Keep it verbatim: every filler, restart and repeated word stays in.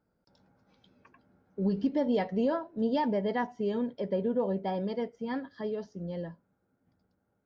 Wikipediak dio mila bederatziehun eta hirurogeita hemeretzian jaio zinela.